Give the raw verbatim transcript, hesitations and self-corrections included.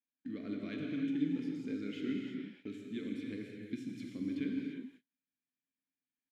über alle weiteren Themen. Das ist sehr, sehr schön, dass ihr uns helft, Wissen zu vermitteln.